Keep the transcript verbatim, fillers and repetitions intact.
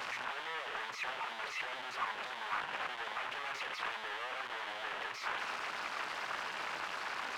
Su modelo de atención comercial discontinua y de máquinas expendedoras de billetes.